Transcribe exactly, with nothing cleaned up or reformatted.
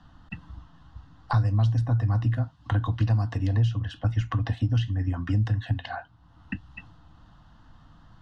Además de esta temática, recopila materiales sobre espacios protegidos y medio ambiente en general.